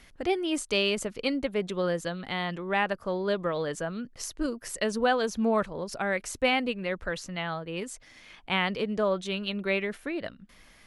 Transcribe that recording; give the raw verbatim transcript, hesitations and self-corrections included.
But in these days of individualism and radical liberalism, spooks, as well as mortals, are expanding their personalities and indulging in greater freedom.